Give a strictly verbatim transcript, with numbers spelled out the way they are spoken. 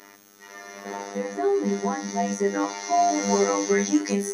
There's only one place in the whole world where you can